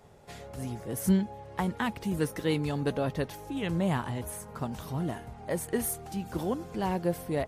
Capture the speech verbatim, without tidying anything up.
Sie wissen, ein aktives Gremium bedeutet viel mehr als Kontrolle. Es ist die Grundlage für